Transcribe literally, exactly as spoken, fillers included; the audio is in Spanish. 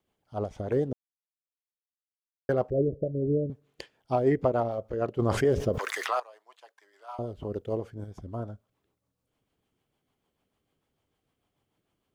a las arenas. La playa está muy bien ahí para pegarte una fiesta, porque claro, hay mucha actividad, sobre todo los fines de semana.